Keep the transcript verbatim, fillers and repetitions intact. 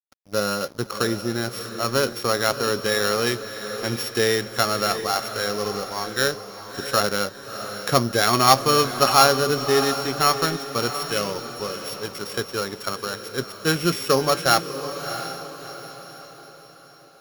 the the craziness of it. So I got there a day early and stayed kind of that last day a little bit longer to try to come down off of the high that is the A D H D conference, but it still was, it just hits you like a ton of bricks. It's, there's just so much happening.